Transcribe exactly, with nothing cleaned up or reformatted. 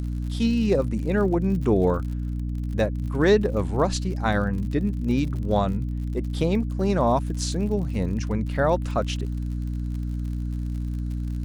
key of the inner wooden door. That grid of rusty iron didn't need one. It came clean off its single hinge when Carol touched it.